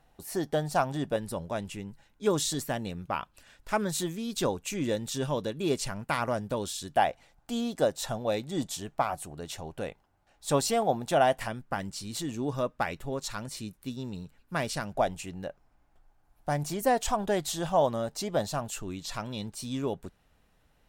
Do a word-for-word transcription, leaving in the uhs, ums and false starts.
次登上日本总冠军，又是三连霸。他们是 V 九 巨人之后的列强大乱斗时代第一个成为日职霸主的球队。首先我们就来谈阪急是如何摆脱长期低迷迈向冠军的。阪急在创队之后呢，基本上处于常年积弱不